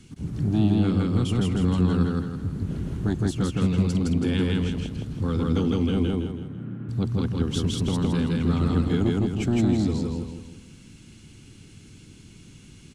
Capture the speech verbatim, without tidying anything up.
The uh, restrooms are under reconstruction and has been damaged, or they're building new. Looked like there was some storm damage around here. Beautiful trees, though.